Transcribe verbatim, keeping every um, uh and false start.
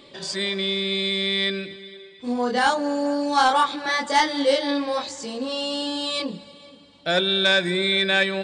للمحسنين هدى ورحمة للمحسنين الذين